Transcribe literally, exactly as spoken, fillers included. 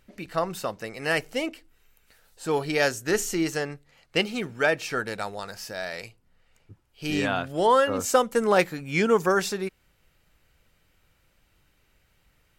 become something. And I think, so he has this season, then he redshirted, I want to say. He yeah, won so. something like a university.